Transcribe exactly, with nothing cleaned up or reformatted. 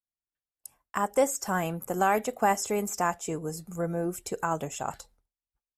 At this time, the large equestrian statue was removed to Aldershot.